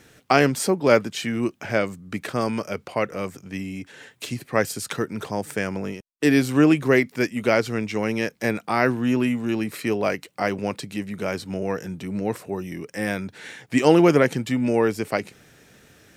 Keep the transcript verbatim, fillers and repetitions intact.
I am so glad that you have become a part of the Keith Price's Curtain Call family. It is really great that you guys are enjoying it, and I really, really feel like I want to give you guys more and do more for you. And the only way that I can do more is if I